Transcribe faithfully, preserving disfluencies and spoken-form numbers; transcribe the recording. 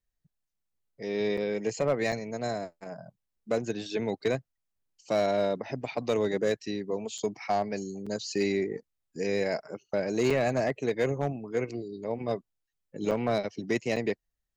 إيه لسبب يعني ان انا بنزل الجيم وكده، فبحب احضر وجباتي، بقوم الصبح اعمل نفسي. إيه فليا انا اكل غيرهم، غير اللي هم اللي هم في البيت يعني